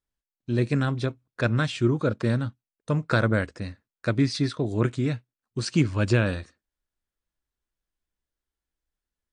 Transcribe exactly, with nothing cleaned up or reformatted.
لیکن ہم جب کرنا شروع کرتے ہیں نا تو ہم کر بیٹھتے ہیں. کبھی اس چیز کو غور کیا؟ اس کی وجہ ہے